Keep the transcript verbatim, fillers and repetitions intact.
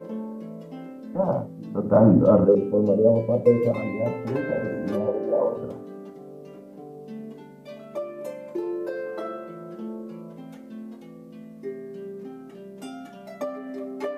Ya, total, darle informaríamos para pensar en la fruta y no la otra.